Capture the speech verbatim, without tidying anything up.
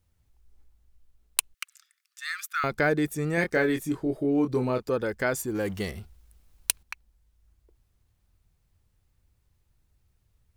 Jamestown kadeti nye kadeti hoho domato da kasi le gen.